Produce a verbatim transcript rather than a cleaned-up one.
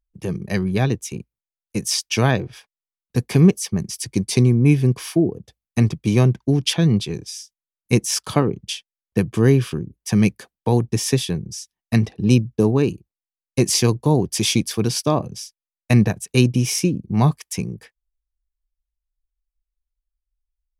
them a reality. Its drive, the commitment to continue moving forward and beyond all challenges. Its courage, the bravery to make bold decisions and lead the way. It's your goal to shoot for the stars. And that's A D C Marketing.